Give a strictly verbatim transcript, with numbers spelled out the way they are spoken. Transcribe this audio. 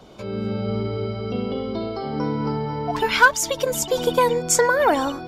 Perhaps we can speak again tomorrow.